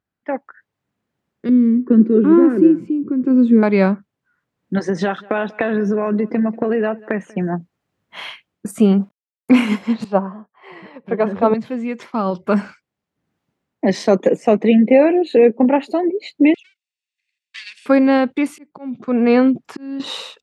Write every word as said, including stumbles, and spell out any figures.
toque. Hum. Quando estou a jogar. Ah, sim, sim, quando estás a jogar, já. Não sei se já reparaste que às vezes o áudio tem uma qualidade péssima. Sim, já. Por acaso realmente fazia-te falta. Mas só, só trinta euros? Compraste onde isto mesmo? Foi na P C Componentes,